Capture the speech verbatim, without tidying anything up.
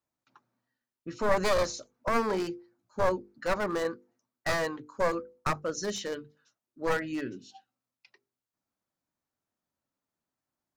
Before this, only "government" and "opposition" were used.